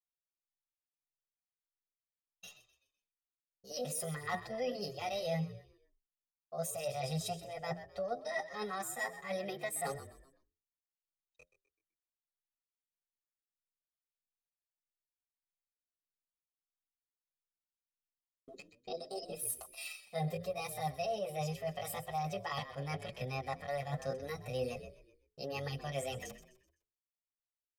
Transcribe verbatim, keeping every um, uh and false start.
Isso, mato e areia. Ou seja, a gente tinha que levar toda a nossa alimentação. Isso. Tanto que dessa vez a gente foi pra essa praia de barco, né? Porque né, dá pra levar tudo na trilha. E minha mãe, por exemplo.